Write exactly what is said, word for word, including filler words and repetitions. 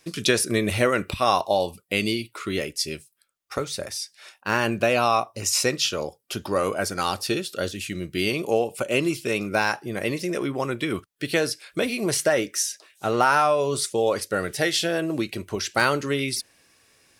simply just an inherent part of any creative process. And they are essential to grow as an artist, or as a human being, or for anything that, you know, anything that we want to do. Because making mistakes allows for experimentation. We can push boundaries.